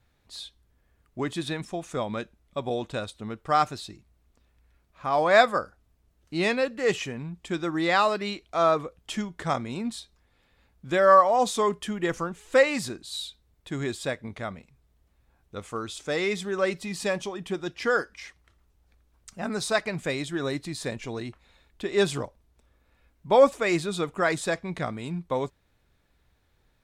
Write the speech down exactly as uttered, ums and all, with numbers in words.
which is in fulfillment of Old Testament prophecy. However, in addition to the reality of two comings, there are also two different phases to his second coming. The first phase relates essentially to the church, and the second phase relates essentially to Israel. Both phases of Christ's second coming, both